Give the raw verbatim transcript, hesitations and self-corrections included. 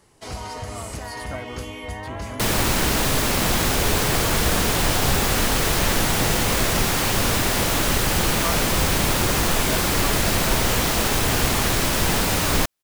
Subscriber to him.